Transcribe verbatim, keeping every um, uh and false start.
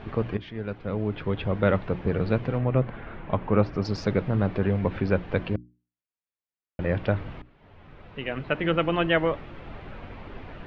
és illetve úgy, hogyha beraktak például az Ethereumot, akkor azt az összeget nem Ethereumba fizette ki. Érte? Igen, tehát igazából nagyjából